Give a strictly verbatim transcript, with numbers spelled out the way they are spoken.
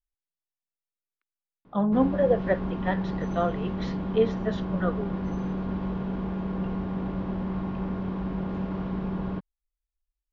El nombre de practicants catòlics és desconegut.